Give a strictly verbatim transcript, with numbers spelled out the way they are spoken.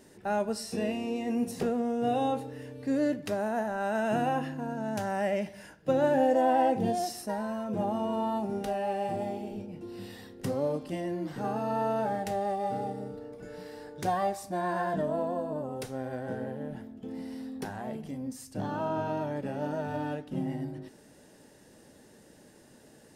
I was saying to love goodbye, but I guess I'm only broken hearted. Life's not over, I can start again.